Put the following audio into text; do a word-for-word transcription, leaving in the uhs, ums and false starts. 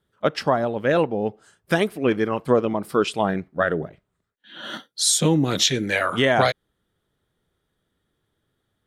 a trial available. Thankfully, they don't throw them on first line right away. So much in there. Yeah. Right.